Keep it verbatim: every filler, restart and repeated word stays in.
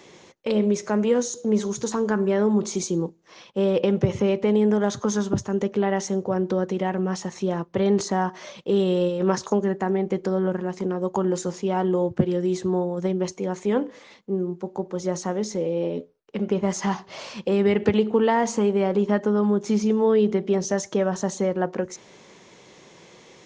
Eh, mis cambios, mis gustos han cambiado muchísimo. Eh, empecé teniendo las cosas bastante claras en cuanto a tirar más hacia prensa, eh, más concretamente todo lo relacionado con lo social o periodismo de investigación. Un poco, pues ya sabes, eh, empiezas a eh, ver películas, se idealiza todo muchísimo y te piensas que vas a ser la próxima